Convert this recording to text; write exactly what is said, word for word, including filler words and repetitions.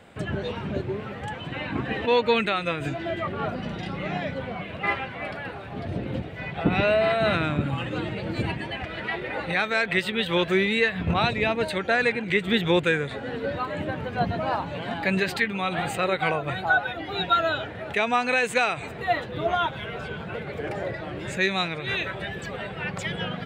वो कौन था अंदाज यहाँ पे यार घिचपिच बहुत हुई हुई है। माल यहाँ पे छोटा है लेकिन घिचपिच बहुत है इधर, कंजस्टेड माल सारा खड़ा हुआ है। क्या मांग रहा है इसका? सही मांग रहा है।